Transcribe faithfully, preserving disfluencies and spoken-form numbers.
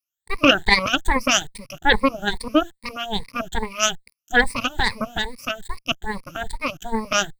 Các nhà tài máy cho rằng Chủ tịch Hội Hồng Hà cho biết năm hai nghìn không trăm mười hai, thành phố lãnh đạo muốn bắn sáng suốt kịp thời của Ban chấp hành Trung ương Đảng